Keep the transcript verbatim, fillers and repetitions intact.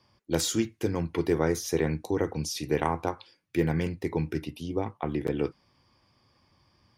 La suite non poteva essere ancora considerata pienamente competitiva a livello